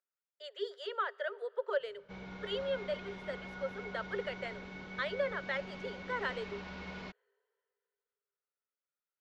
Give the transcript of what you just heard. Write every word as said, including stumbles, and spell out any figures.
ఇది ఏమాత్రం ఒప్పుకోలేను. Premium delivery service కోసం డబ్బులు కట్టాను, అయినా నా ప్యాకేజీ ఇంకా రాలేదు.